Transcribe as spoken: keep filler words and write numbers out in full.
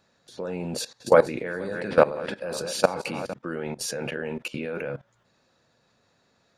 explains why the area developed as a sake brewing center in Kyoto.